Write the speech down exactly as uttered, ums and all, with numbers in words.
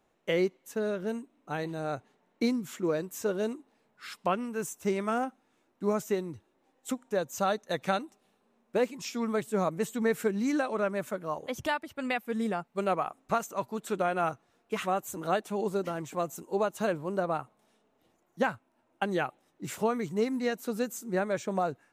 Ätherin, einer Influencerin. Spannendes Thema. Du hast den Zug der Zeit erkannt. Welchen Stuhl möchtest du haben? Bist du mehr für lila oder mehr für grau? Ich glaube, ich bin mehr für lila. Wunderbar. Passt auch gut zu deiner ja. schwarzen Reithose, deinem schwarzen Oberteil. Wunderbar. Ja, Anja, ich freue mich, neben dir zu sitzen. Wir haben ja schon mal